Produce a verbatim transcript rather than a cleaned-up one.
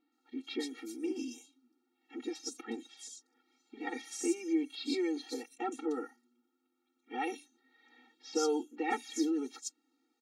You cheering for me. I'm just the prince. You gotta save your cheers for the emperor. Right? So that's really what's